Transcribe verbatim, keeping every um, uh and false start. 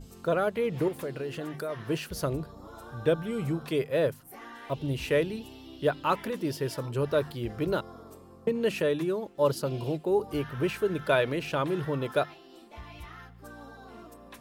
karate do federation का विश्व संघ, डब्ल्यू यू के एफ़, अपनी शैली या आकृति से समझौता किए बिना विभिन्न शैलियों और संघों को एक विश्व निकाय में शामिल होने का